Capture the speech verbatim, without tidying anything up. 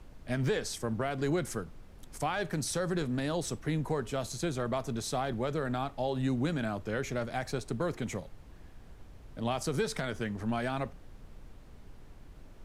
And this from Bradley Whitford. Five conservative male Supreme Court justices are about to decide whether or not all you women out there should have access to birth control. And lots of this kind of thing from Ayanna